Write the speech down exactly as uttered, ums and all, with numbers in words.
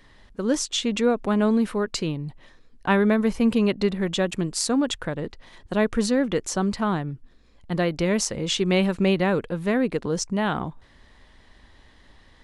The list she drew up when only fourteen. I remember thinking it did her judgment so much credit that I preserved it some time, and I dare say she may have made out a very good list now.